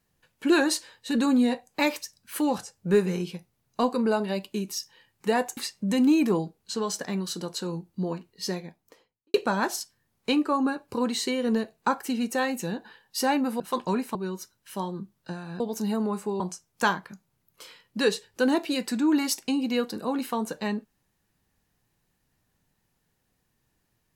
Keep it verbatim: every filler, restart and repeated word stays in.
Plus, ze doen je echt voortbewegen. Ook een belangrijk iets. That's the needle, zoals de Engelsen dat zo mooi zeggen. I P A's, inkomen producerende activiteiten, zijn bijvoorbeeld van olieverband van uh, bijvoorbeeld een heel mooi voorbeeld taken. Dus dan heb je je to-do list ingedeeld in olifanten en